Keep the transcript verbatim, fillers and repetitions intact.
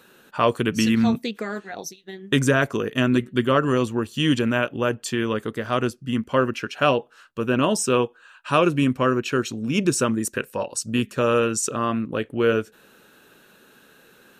How could it be some healthy guardrails even? Exactly. And the, the guardrails were huge. And that led to like, okay, how does being part of a church help? But then also, how does being part of a church lead to some of these pitfalls? Because um, like with